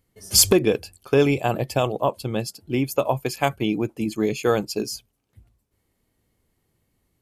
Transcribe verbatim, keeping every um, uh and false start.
Spiggott, clearly an eternal optimist, leaves the office happy with these reassurances.